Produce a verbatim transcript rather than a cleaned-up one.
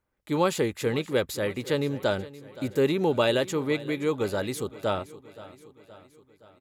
किंवा शैक्षणीक वॅबसायटीच्या निमतान इतरी मोबायलाच्यो वेगवेगळ्यो गजाली सोदता.